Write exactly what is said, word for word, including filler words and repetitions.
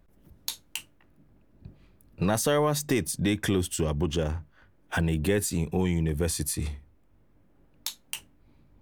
Nasarawa State dey close to Abuja and e get im own university.